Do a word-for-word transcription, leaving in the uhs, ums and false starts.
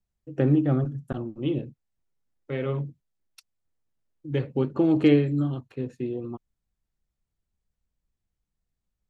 técnicamente están unidas, pero después como que, no, que sí,